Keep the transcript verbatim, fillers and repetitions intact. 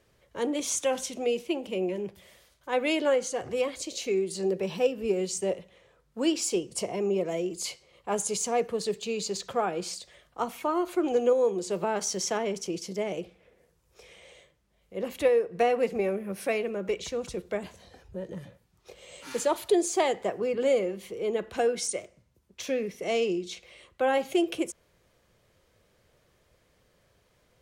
And this started me thinking, and I realised that the attitudes and the behaviours that we seek to emulate as disciples of Jesus Christ are far from the norms of our society today. You'll have to bear with me, I'm afraid I'm a bit short of breath. But uh, it's often said that we live in a post-truth age, but I think it's